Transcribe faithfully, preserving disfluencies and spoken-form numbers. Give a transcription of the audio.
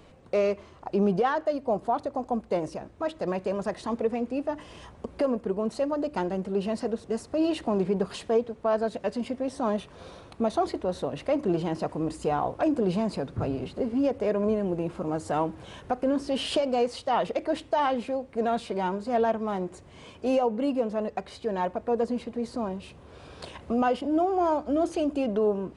é, imediata e com força e com competência. Mas também temos a questão preventiva, que eu me pergunto sempre onde é que anda a inteligência do, desse país, com devido respeito para as, as instituições. Mas são situações que a inteligência comercial, a inteligência do país, devia ter o um mínimo de informação para que não se chegue a esse estágio. É que o estágio que nós chegamos é alarmante e obriga-nos a questionar o papel das instituições. Mas numa, num sentido